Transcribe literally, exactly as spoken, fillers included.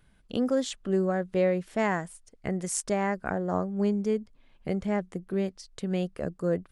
English Blue are very fast, and the Stag are long-winded and have the grit to make a good